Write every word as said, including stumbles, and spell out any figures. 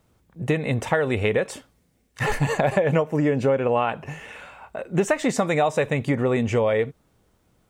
Didn't entirely hate it, and hopefully you enjoyed it a lot. Uh, there's actually something else I think you'd really enjoy.